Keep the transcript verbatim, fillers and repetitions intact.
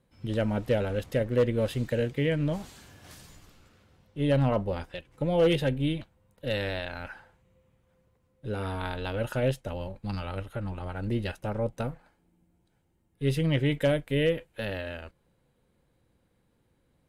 Yo ya maté a la bestia clérigo sin querer queriendo. Y ya no la puedo hacer. Como veis aquí, eh, la, la verja esta, o, bueno, la verja no, la barandilla está rota. Y significa que... Eh,